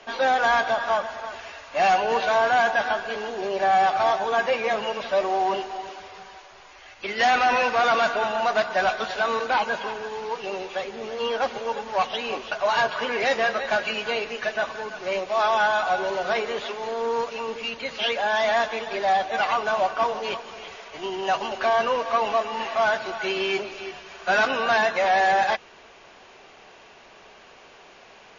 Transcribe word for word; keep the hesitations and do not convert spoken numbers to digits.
لا تخف يا موسى لا تخف إني لا يخاف لدي المرسلون إلا من ظلم ثم بدل حسنا بعد سوء فإني غفور رحيم وأدخل يدك في جيبك تخرج بيضاء من غير سوء في تسع آيات إلى فرعون وقومه إنهم كانوا قوما فاسقين فلما جاء